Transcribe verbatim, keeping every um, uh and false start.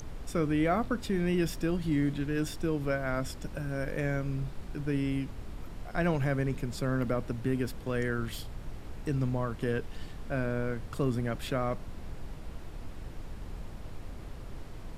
So the opportunity is still huge. It is still vast, uh, and the I don't have any concern about the biggest players in the market uh, closing up shop.